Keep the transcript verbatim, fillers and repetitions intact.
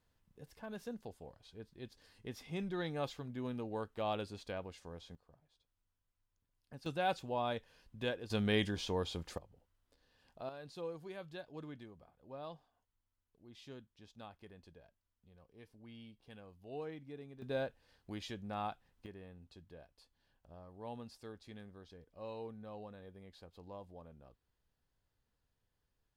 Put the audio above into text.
It's kind of sinful for us. It's, it's, it's hindering us from doing the work God has established for us in Christ. And so that's why debt is a major source of trouble. Uh, and so if we have debt, what do we do about it? Well, we should just not get into debt. You know, if we can avoid getting into debt, we should not get into debt. Uh, Romans thirteen and verse eight, owe no one anything except to love one another.